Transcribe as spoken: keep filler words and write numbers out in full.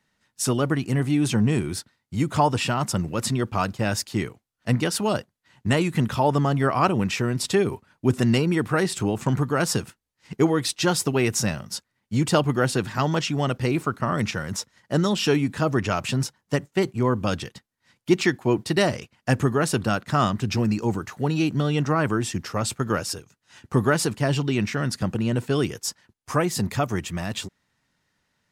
Celebrity interviews or news, you call the shots on what's in your podcast queue. And guess what? Now you can call them on your auto insurance too with the Name Your Price tool from Progressive. It works just the way it sounds. You tell Progressive how much you want to pay for car insurance, and they'll show you coverage options that fit your budget. Get your quote today at Progressive dot com to join the over twenty-eight million drivers who trust Progressive. Progressive Casualty Insurance Company and Affiliates. Price and coverage match.